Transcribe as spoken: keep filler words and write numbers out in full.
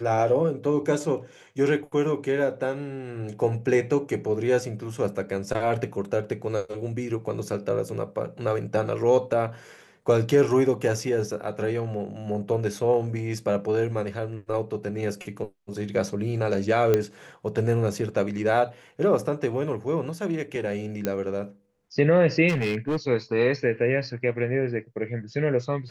Claro, en todo caso, yo recuerdo que era tan completo que podrías incluso hasta cansarte, cortarte con algún vidrio cuando saltaras una, pa- una ventana rota. Cualquier ruido que hacías atraía un, mo- un montón de zombies. Para poder manejar un auto tenías que conseguir gasolina, las llaves o tener una cierta habilidad. Era bastante bueno el juego. No sabía que era indie, la verdad. Si no es indie, incluso este, este detallazo que he aprendido es de que, por ejemplo, si uno de los zombies